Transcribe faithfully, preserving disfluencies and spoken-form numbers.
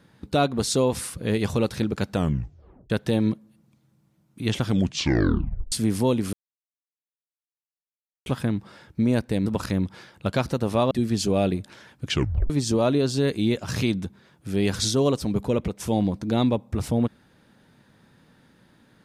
מותג בסוף יכול להתחיל בקטן. שאתם, יש לכם מוצר, סביבו לבנות, יש לכם מי אתם, בכם, לקח את הדבר ויזואלי, וכשהוויזואלי הזה יהיה אחיד, ויחזור על עצמו בכל הפלטפורמות, גם בפלטפורמות,